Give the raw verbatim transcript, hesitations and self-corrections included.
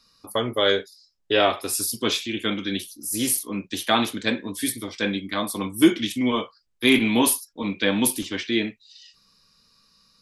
Anfang, weil ja, das ist super schwierig, wenn du den nicht siehst und dich gar nicht mit Händen und Füßen verständigen kannst, sondern wirklich nur reden musst und der muss dich verstehen.